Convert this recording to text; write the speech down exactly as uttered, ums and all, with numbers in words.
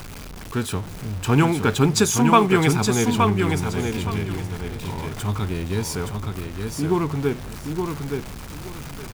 그렇죠. 음, 전용 그렇죠. 그러니까 전체 순방 비용의 사분의 일 순방 비용의 사분의 일이 정확하게 얘기했어요. 정확하게 얘기했어요. 이거를 근데 이거를 근데